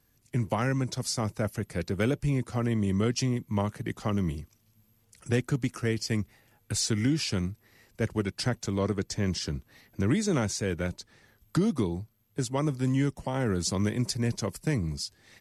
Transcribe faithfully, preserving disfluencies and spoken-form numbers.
environment of South Africa, developing economy, emerging market economy, they could be creating a solution that would attract a lot of attention. And the reason I say that, Google is one of the new acquirers on the Internet of Things.